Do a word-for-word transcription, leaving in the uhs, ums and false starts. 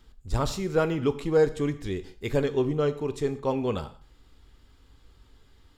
ঝাঁসির রানি লক্ষ্মীবাঈয়ের চরিত্রে এখানে অভিনয় করছেন কঙ্গনা